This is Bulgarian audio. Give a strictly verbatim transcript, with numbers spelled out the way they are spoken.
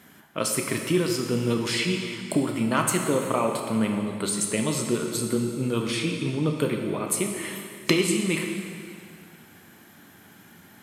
секретира, за да наруши координацията в работата на имунната система, за да, за да наруши имунната регулация, тези механизми